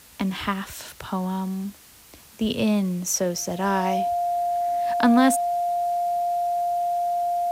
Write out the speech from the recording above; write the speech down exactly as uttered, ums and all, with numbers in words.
and half poem. The inn, so said I, unless